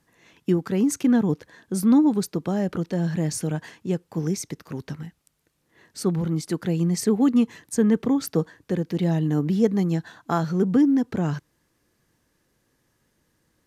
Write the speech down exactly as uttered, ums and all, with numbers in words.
І український народ знову виступає проти агресора, як колись під Крутами. Соборність України сьогодні – це не просто територіальне об'єднання, а глибинне прагнення